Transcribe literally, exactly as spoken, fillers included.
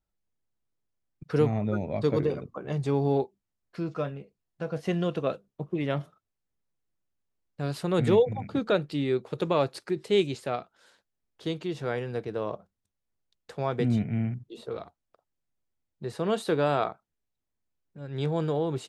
プロまあ、でも分ということで、やっかるよ。ぱね、情報空間に、だから洗脳とか起きるじゃん。だからそのうんう情報空ん。間っていう言葉をつく定義した研究者がいるんだけど、トマうんうベチってん。いう人が。で、その人が、日本のオウム